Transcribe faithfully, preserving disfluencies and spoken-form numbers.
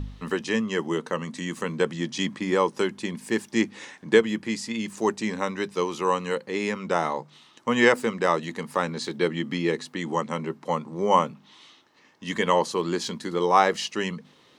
Virginia. We're coming to you from W G P L thirteen fifty and W P C E fourteen hundred. Those are on your A M dial. On your F M dial, you can find us at W B X B one hundred point one. You can also listen to the live stream